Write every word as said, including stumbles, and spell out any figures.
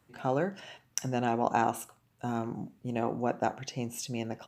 color, and then I will ask, um, you know, what that pertains to me in the